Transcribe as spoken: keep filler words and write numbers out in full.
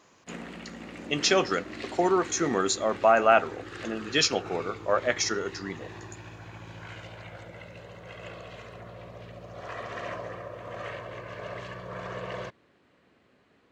In children, a quarter of tumors are bilateral, and an additional quarter are extra-adrenal.